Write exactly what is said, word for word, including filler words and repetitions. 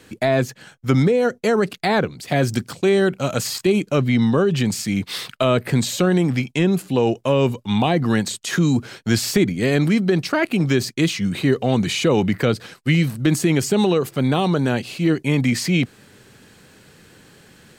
as the mayor, Eric Adams, has declared a, a state of emergency uh, concerning the inflow of migrants to the city. And we've been tracking this issue here on the show because we've been seeing a similar phenomenon here in D C